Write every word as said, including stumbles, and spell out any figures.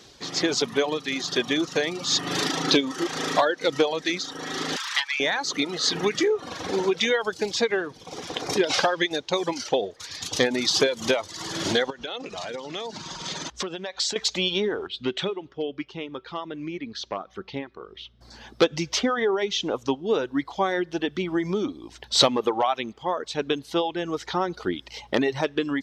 his abilities to do things, to art abilities. And he asked him, he said, would you would you ever consider you know, carving a totem pole? And he said, uh, never done it, I don't know. For the next sixty years, the totem pole became a common meeting spot for campers. But deterioration of the wood required that it be removed. Some of the rotting parts had been filled in with concrete, and it had been